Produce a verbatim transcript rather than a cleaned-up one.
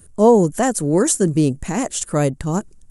"Oh, that's worse than being patched," cried Tot.